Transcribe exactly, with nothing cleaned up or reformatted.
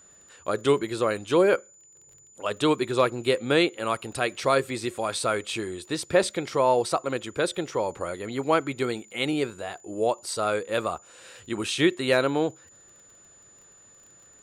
I do it because I enjoy it. I do it because I can get meat and I can take trophies if I so choose. This pest control, supplementary pest control program, you won't be doing any of that whatsoever. You will shoot the animal.